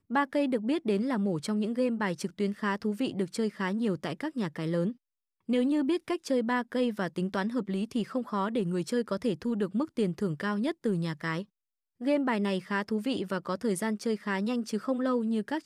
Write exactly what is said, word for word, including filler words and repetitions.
ba K được biết đến là một trong những game bài trực tuyến khá thú vị được chơi khá nhiều tại các nhà cái lớn. Nếu như biết cách chơi ba K và tính toán hợp lý thì không khó để người chơi có thể thu được mức tiền thưởng cao nhất từ nhà cái. Game bài này khá thú vị và có thời gian chơi khá nhanh chứ không lâu như các